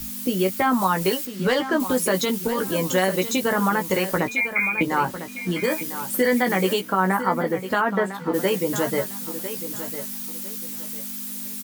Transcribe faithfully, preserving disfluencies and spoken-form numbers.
எட்டாம் ஆண்டில் welcome to சஜன்பூர் என்ற வெற்றிகரமான திரைப்படம். இது சிறந்த நடிகைக்கான அவரது ஸ்டார்டஸ்ட் விருதை வென்றது.